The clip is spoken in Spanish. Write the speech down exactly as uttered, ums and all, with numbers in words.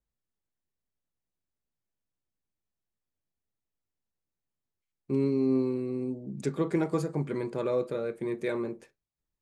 Mm, yo creo que una cosa complementa a la otra, definitivamente.